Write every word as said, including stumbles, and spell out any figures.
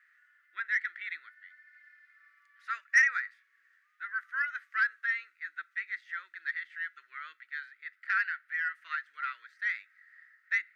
when they're competing with me. So anyways, the refer the friend thing is the biggest joke in the history of the world because it kind of verifies what I was saying. They